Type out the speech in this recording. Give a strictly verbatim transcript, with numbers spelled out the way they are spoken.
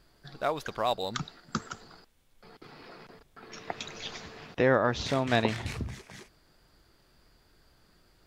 That was the problem. There are so many.